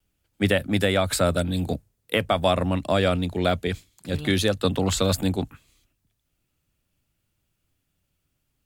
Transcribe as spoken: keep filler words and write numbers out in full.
miten, miten jaksaa tämän niin kuin epävarman ajan niin kuin läpi. Ja kyllä sieltä on tullut sellaista niin kuin